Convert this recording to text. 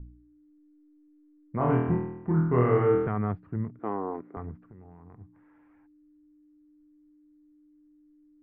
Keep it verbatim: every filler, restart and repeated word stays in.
Non, mais Poulpe, Poulpe, euh, c'est un instrument. C'est un, c'est un instrument.